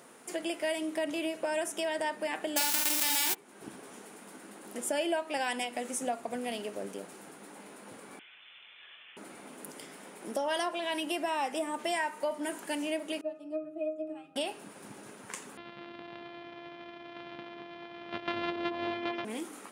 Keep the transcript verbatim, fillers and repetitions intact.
इस पर क्लिक करेंगे कंटिन्यू पर। उसके बाद आपको यहाँ पे लॉक लगाना है, सही लॉक लगाना है, कल किसी लॉक ओपन करेंगे बोल दिया। दो लॉक लगाने के बाद यहाँ पे आपको अपना कंटिन्यू पर क्लिक करेंगे, अपना फेस दिखाएंगे। मैंने